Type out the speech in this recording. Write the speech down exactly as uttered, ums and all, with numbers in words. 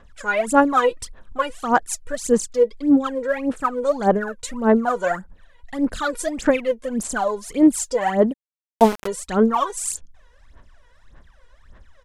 Try as I might, my thoughts persisted in wandering from the letter to my mother, and concentrated themselves instead on Miss Dunross.